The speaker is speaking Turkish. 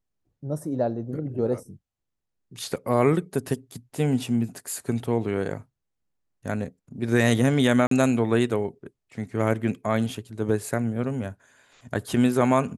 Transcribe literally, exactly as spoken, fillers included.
nasıl ilerlediğini bir göresin. İşte ağırlık da tek gittiğim için bir tık sıkıntı oluyor ya. Yani bir de hem yememden dolayı da o, çünkü her gün aynı şekilde beslenmiyorum ya. Ya kimi zaman